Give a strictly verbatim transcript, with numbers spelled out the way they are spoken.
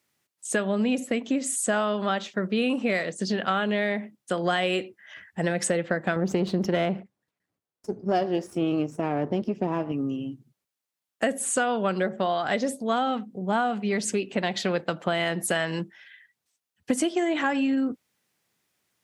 So, well, Nils, thank you so much for being here. It's such an honor, delight, and I'm excited for our conversation today. It's a pleasure seeing you, Sarah. Thank you for having me. It's so wonderful. I just love, love your sweet connection with the plants, and particularly how you